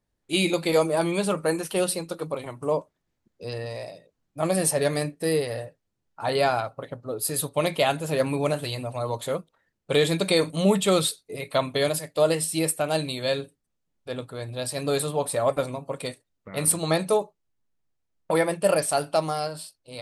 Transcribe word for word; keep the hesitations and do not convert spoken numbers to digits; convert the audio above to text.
Y lo que yo- a mí me sorprende es que yo siento que, por ejemplo, eh, no necesariamente haya, por ejemplo, se supone que antes había muy buenas leyendas, ¿no?, de boxeo, pero yo siento que muchos eh, campeones actuales sí están al nivel de lo que vendrían siendo esos boxeadores, ¿no? Porque en su Claro. momento, obviamente resalta más.